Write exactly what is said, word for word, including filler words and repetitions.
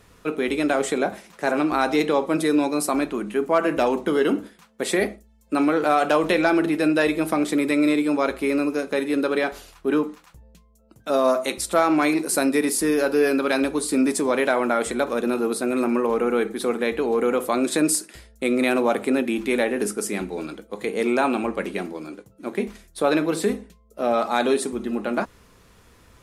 പേടിക്കേണ്ട ആവശ്യമില്ല. കാരണം ആദ്യമായിട്ട് ഓപ്പൺ ചെയ്ത് നോക്കുന്ന സമയത്ത് ഒരുപാട് ഡൗട്ട് വരും. പക്ഷേ നമ്മൾ ഡൗട്ട് എല്ലാം എടുത്ത് ഇതെന്തായിരിക്കും ഫംഗ്ഷൻ, ഇതെങ്ങനെയായിരിക്കും വർക്ക് ചെയ്യുന്നത് കരുതി എന്താ പറയാ ഒരു എക്സ്ട്രാ മൈൽ സഞ്ചരിച്ച് അത് എന്താ പറയുക അതിനെക്കുറിച്ച് ചിന്തിച്ച് വറീഡ് ആവേണ്ട ആവശ്യമില്ല. വരുന്ന ദിവസങ്ങളിൽ നമ്മൾ ഓരോരോ എപ്പിസോഡിലായിട്ട് ഓരോരോ ഫംഗ്ഷൻസ് എങ്ങനെയാണ് വർക്ക് ചെയ്യുന്നത് ഡീറ്റെയിൽ ആയിട്ട് ഡിസ്കസ് ചെയ്യാൻ പോകുന്നുണ്ട്. ഓക്കെ, എല്ലാം നമ്മൾ പഠിക്കാൻ പോകുന്നുണ്ട്. ഓക്കെ, സോ അതിനെക്കുറിച്ച് ആലോചിച്ച് ബുദ്ധിമുട്ടണ്ട.